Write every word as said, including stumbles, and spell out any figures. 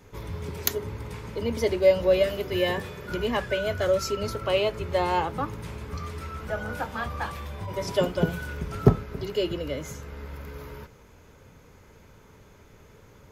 Ini bisa digoyang-goyang gitu ya. Jadi H P-nya taruh sini supaya tidak apa? Tidak merusak mata. Ini kasih contoh nih. Jadi kayak gini guys.